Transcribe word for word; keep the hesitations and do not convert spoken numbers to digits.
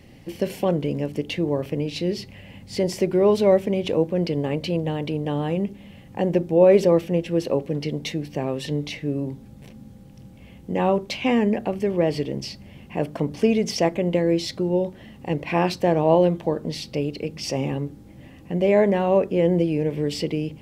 the funding of the two orphanages. Since the girls' orphanage opened in nineteen ninety-nine and the boys' orphanage was opened in two thousand two. Now ten of the residents have completed secondary school and passed that all-important state exam, and they are now in the university